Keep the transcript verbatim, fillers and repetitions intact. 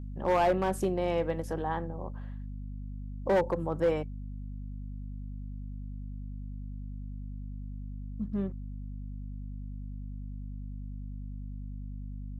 o hay más cine venezolano o como de... Ujú.